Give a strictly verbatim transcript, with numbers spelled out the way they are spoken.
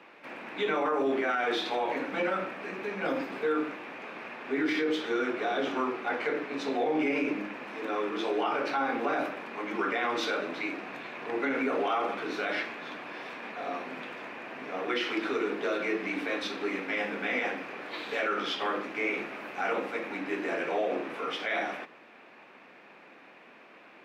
You know, our old guys talking, I mean, our, they, you know, their leadership's good. Guys were, I kept, it's a long game. You know, there was a lot of time left when you were down seventeen. There were going to be a lot of possessions. Um, you know, I wish we could have dug in defensively and man-to-man better to start the game. I don't think we did that at all in the first half.